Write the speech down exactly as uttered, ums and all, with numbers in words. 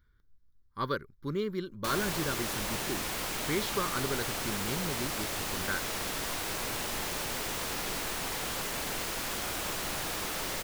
அவர் புனேவில் பாலாஜி ராவை சந்தித்து பேஷ்வா அலுவலகத்தின் மேன்மையை ஏற்றுக்கொண்டார்.